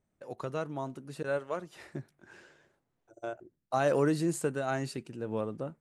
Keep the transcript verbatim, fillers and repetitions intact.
O kadar mantıklı şeyler var ki. Ay Origins'te de aynı şekilde bu arada.